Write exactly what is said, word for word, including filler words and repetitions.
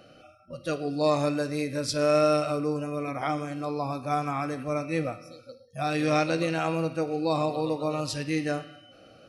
واتقوا الله الذي تساءلون والأرحام إن الله كان عليكم رقيبا يا أيها الذين آمنوا اتقوا الله وقولوا قولا سديدا